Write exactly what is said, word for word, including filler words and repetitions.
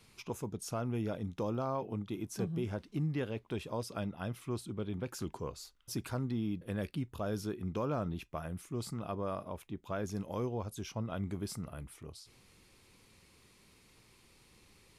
Stoffe bezahlen wir ja in Dollar und die E Z B mhm. hat indirekt durchaus einen Einfluss über den Wechselkurs. Sie kann die Energiepreise in Dollar nicht beeinflussen, aber auf die Preise in Euro hat sie schon einen gewissen Einfluss.